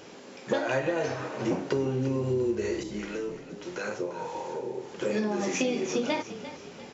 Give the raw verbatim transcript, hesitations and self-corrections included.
But Aida, they told you that she loved to dance or trying no, to she, she likes